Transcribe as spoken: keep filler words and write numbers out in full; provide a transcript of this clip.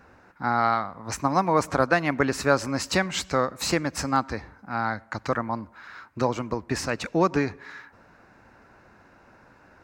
В основном его страдания были связаны с тем, что все меценаты, которым он должен был писать оды,